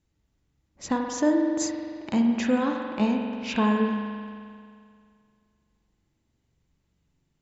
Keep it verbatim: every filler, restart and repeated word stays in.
Samson, Andra, and Shari.